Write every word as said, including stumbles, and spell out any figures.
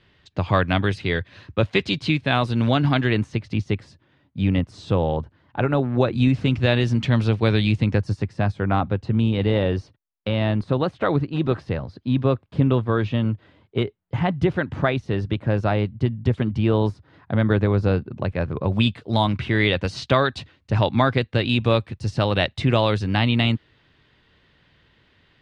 the hard numbers here, but fifty-two thousand one hundred sixty-six units sold. I don't know what you think that is in terms of whether you think that's a success or not, but to me it is. And so let's start with ebook sales. Ebook, Kindle version, it had different prices because I did different deals. I remember there was a like a, a week-long period at the start to help market the ebook to sell it at two dollars and ninety-nine cents.